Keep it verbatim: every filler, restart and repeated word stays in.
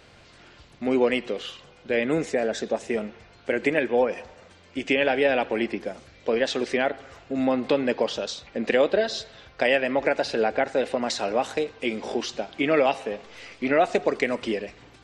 muy bonitos de denuncia de la situación, pero tiene el B O E y tiene la vía de la política. Podría solucionar un montón de cosas, entre otras, que haya demócratas en la cárcel de forma salvaje e injusta. Y no lo hace. Y no lo hace porque no quiere.